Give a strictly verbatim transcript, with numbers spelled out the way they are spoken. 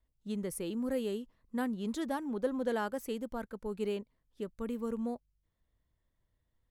இந்த செய்முறையை நான் இன்றுதான் முதல் முதலாக செய்து பார்க்கப் போகிறேன். எப்படி வருமோ!